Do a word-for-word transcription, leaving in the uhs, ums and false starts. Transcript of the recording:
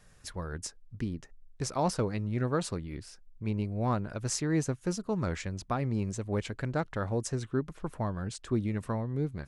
These words, beat, is also in universal use, meaning one of a series of physical motions by means of which a conductor holds his group of performers to a uniform movement.